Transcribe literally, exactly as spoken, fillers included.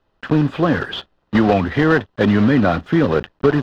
Between flares. You won't hear it and you may not feel it, but it's